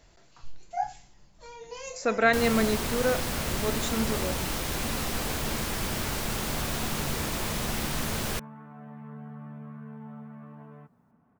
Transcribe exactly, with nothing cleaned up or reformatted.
собрание маникюра в водочном заводе.